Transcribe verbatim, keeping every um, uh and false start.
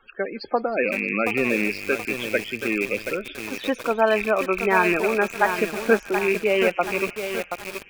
i spadają. Na ziemię niestety, czy tak się dzieje u was też? Wszystko zależy od odmiany. U nas tak się po prostu nie dzieje.